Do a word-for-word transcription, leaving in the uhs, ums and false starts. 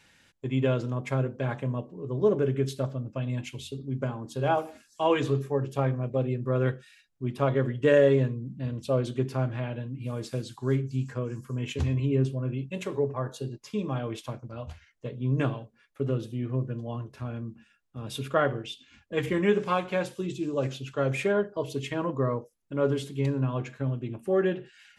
that he does, and I'll try to back him up with a little bit of good stuff on the financials so that we balance it out. Always look forward to talking to my buddy and brother. We talk every day, and, and it's always a good time had, and he always has great decode information, and he is one of the integral parts of the team I always talk about that you know, for those of you who have been long-time uh, subscribers. If you're new to the podcast, please do like, subscribe, share. It helps the channel grow and others to gain the knowledge currently being afforded.